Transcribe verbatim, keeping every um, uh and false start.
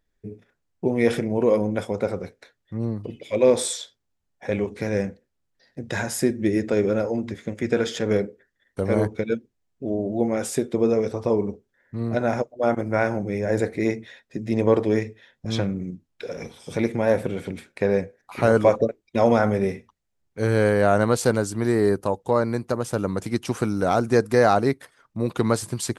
قوم يا اخي المروءه والنخوه تاخدك. امم. قلت خلاص، حلو الكلام. انت حسيت بايه؟ طيب انا قمت كان في ثلاث شباب، حلو تمام. الكلام، وجم على الست وبداوا يتطاولوا. امم. انا هقوم اعمل معاهم ايه؟ عايزك ايه؟ تديني برضو ايه امم. عشان خليك معايا في في في الكلام. حلو. توقعت انا هقوم اعمل ايه؟ إيه يعني مثلا يا زميلي، توقع ان انت مثلا لما تيجي تشوف العيال ديت جايه عليك، ممكن مثلا تمسك